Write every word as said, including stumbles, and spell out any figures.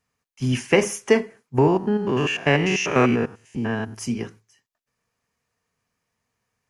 Die Feste wurden durch eine Steuer finanziert.